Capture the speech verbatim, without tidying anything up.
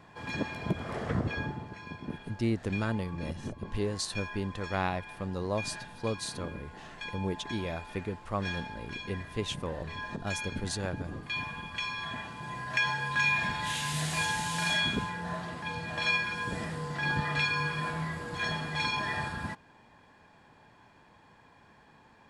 Indeed, the Manu myth appears to have been derived from the lost flood story in which Ea figured prominently in fish form as the preserver.